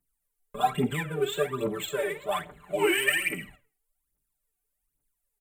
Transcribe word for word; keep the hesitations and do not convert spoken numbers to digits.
I can give them a signal that we're safe, like, wait!